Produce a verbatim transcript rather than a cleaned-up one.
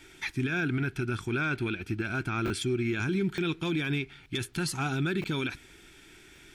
احتلال من التدخلات والاعتداءات على سوريا، هل يمكن القول يعني يستسعى أمريكا والاحتلال